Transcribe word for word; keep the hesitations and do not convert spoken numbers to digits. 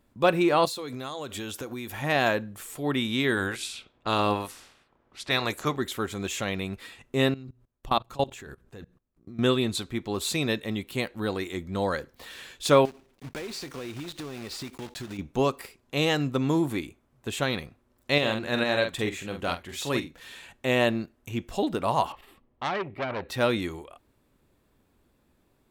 But he also acknowledges that we've had forty years of Stanley Kubrick's version of The Shining in pop culture, that millions of people have seen it, and you can't really ignore it. So basically, he's doing a sequel to the book and the movie, The Shining, and an adaptation of Doctor Sleep. And he pulled it off. I gotta tell you,